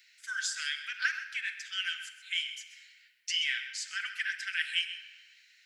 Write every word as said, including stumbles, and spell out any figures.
first time, but I don't get a ton of hate D Ms. I don't get a ton of hate